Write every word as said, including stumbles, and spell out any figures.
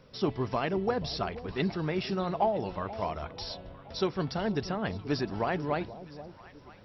Also provide a website with information on all of our products. So from time to time, visit Ride Right.